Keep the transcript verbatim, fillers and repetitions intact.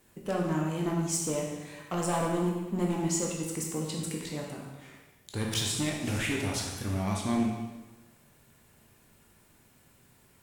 je na místě, ale zároveň nevím, jestli je vždycky společensky přijatá. To je přesně další otázka, kterou na vás mám.